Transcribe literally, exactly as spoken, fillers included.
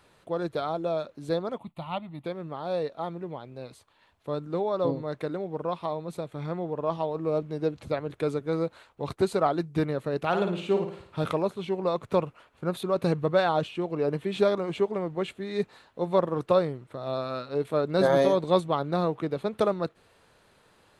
كواليتي اعلى، زي ما انا كنت حابب يتعمل معايا اعمله مع الناس. فاللي هو لو مم. ما اكلمه بالراحه، او مثلا افهمه بالراحه واقول له يا ابني ده بتتعمل كذا كذا، واختصر عليه الدنيا فيتعلم الشغل، هيخلص له شغل اكتر. في نفس الوقت هيبقى باقي على الشغل، يعني في شغل شغل ما بيبقاش فيه اوفر تايم، ف... فالناس يعني بتقعد غصب عنها وكده. فانت لما